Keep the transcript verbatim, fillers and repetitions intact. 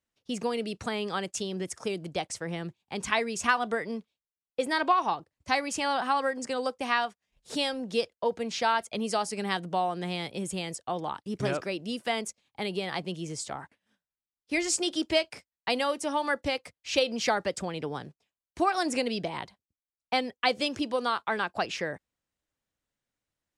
he's going to be playing on a team that's cleared the decks for him. And Tyrese Halliburton is not a ball hog. Tyrese Halliburton's going to look to have him get open shots, and he's also going to have the ball in the hand, his hands a lot. He plays yep. great defense, and again, I think he's a star. Here's a sneaky pick. I know it's a homer pick. Shaedon Sharpe at twenty to one. Portland's going to be bad, and I think people not are not quite sure.